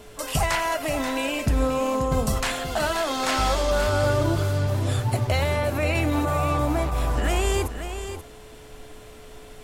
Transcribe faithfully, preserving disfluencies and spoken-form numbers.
Carry me through, oh, and every moment lead, lead.